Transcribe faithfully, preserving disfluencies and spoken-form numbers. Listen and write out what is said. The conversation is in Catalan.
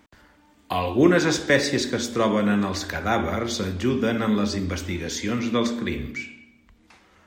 Algunes espècies que es troben en els cadàvers ajuden en les investigacions dels crims.